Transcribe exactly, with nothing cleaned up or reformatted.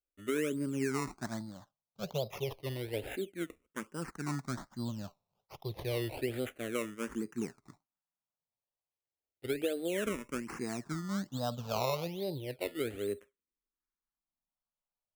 Лея не на его стороне. Как общественный защитник в потасканном костюме, скучающий за столом возле клетки. Приговор окончательно и обжалование не подлежит.